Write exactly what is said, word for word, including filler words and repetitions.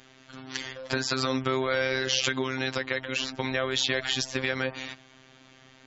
Ten sezon był szczególny, tak jak już wspomniałeś, jak wszyscy wiemy.